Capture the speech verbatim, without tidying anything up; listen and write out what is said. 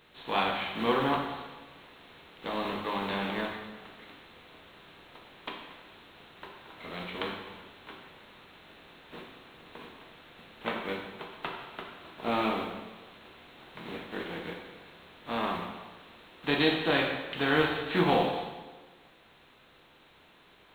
slash motor mount. They'll end up going down here eventually. Okay. Um, yeah, very, very good. Um, they did say there is two holes.